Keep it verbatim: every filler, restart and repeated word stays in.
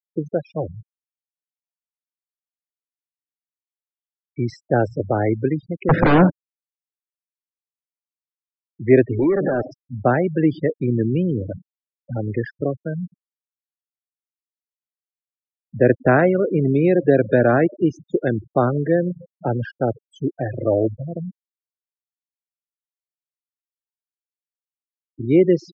überschauen. Ist das weibliche Geschlecht? Wird hier das Weibliche in mir angesprochen? Der Teil in mir, der bereit ist zu empfangen, anstatt zu erobern? Jedes